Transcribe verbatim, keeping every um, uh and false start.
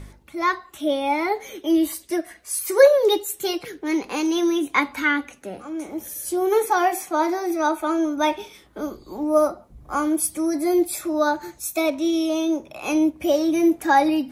Plucktail used to swing its tail when enemies attacked it. Um, Spinosaurus fossils were found by uh, um, students who were studying in paleontology.